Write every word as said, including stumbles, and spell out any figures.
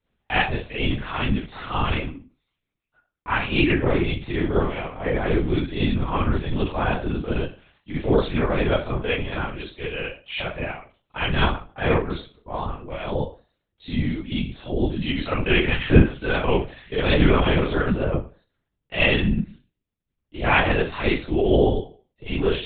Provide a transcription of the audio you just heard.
at the same kind of time. I hated writing too growing up. I, I was in honors English classes, but you force me to write about something and I'm just going to shut down. I'm not, I don't respond well to being told to do something. So if I do it on my own terms though. And yeah, I had this high school English